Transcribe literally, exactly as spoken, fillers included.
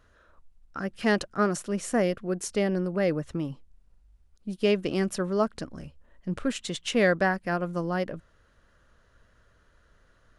I can't honestly say it would stand in the way with me." He gave the answer reluctantly and pushed his chair back out of the light of